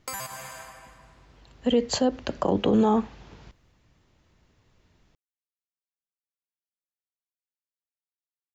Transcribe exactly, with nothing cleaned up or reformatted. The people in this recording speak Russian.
рецепты колдуна.